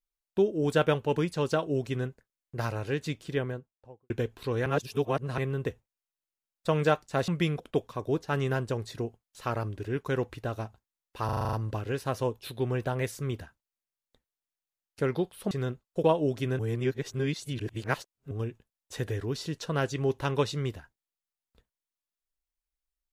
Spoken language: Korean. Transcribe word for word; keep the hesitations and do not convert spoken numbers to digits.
또 오자병법의 저자 오기는 나라를 지키려면 덕을 베풀어야 나주도가 하였는데 정작 자신 빈곡독하고 잔인한 정치로 사람들을 괴롭히다가 반발을 사서 죽음을 당했습니다. 결국 솜씨는 호과 오기는 웬의 시를 제대로 실천하지 못한 것입니다.